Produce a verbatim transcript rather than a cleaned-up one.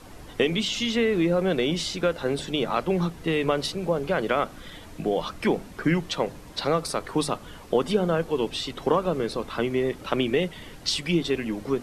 엠비씨 취재에 의하면 A씨가 단순히 아동학대만 신고한 게 아니라 뭐 학교, 교육청, 장학사, 교사 어디 하나 할 것 없이 돌아가면서 담임의, 담임의 직위해제를 요구했다.